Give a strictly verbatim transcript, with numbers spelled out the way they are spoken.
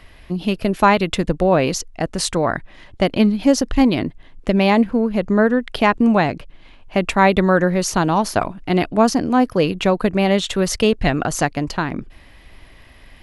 He confided to the boys at the store that, in his opinion, the man who had murdered Captain Wegg had tried to murder his son also, and it wasn't likely Joe could manage to escape him a second time.